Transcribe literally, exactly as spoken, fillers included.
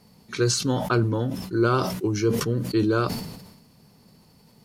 Classement allemand, la au Japon et la